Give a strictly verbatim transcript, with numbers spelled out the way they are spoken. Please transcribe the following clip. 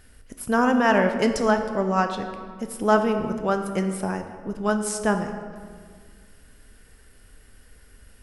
It's not a matter of intellect or logic. It's loving with one's inside, with one's stomach.